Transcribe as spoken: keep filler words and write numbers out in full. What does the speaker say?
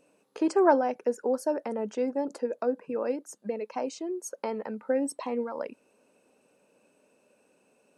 Ketorolac is also an adjuvant to opioids medications and improves pain relief.